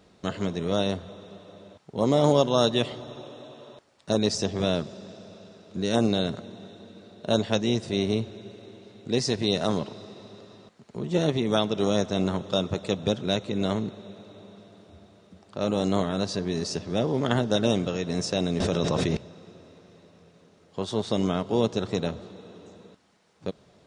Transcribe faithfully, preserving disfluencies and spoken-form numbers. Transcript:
أحمد رواية. وما هو الراجح؟ الاستحباب، لأن الحديث فيه ليس فيه أمر، وجاء في بعض الروايات أنه قال فكبر، لكنهم قالوا أنه على سبيل الاستحباب، ومع هذا لا ينبغي الإنسان أن يفرط فيه، خصوصا مع قوة الخلاف.